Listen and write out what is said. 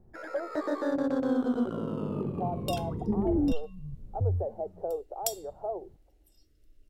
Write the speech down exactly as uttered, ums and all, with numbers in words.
Podcast. I'm the head coach. I am your host.